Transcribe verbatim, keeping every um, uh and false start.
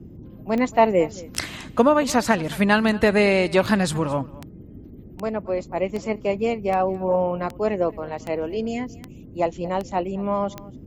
Buenas tardes. ¿Cómo vais a salir finalmente de Johannesburgo? Bueno, pues parece ser que ayer ya hubo un acuerdo con las aerolíneas y al final salimos